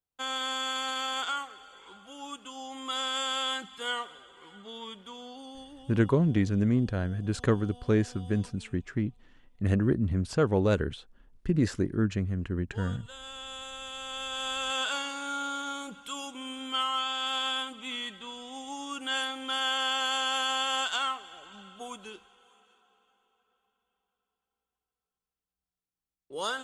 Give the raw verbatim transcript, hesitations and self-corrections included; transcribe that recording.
The de Gondis, in the meantime, had discovered the place of Vincent's retreat, and had written him several letters, piteously urging him to return.